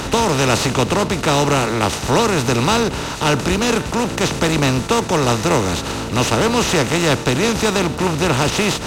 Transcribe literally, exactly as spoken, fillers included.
autor de la psicotrópica obra Las Flores del Mal, al primer club que experimentó con las drogas. No sabemos si aquella experiencia del club del hashish